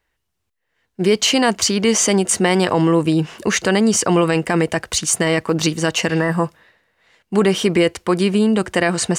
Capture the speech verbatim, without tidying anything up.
Většina třídy se nicméně omluví. Už to není s omluvenkami tak přísné jako dřív za Černého. Bude chybět podivín, do kterého jsme